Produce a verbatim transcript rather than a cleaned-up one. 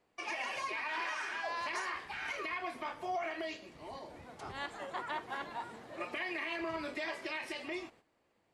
That was before the meeting. Oh. I banged the hammer on the desk and I said, meeting.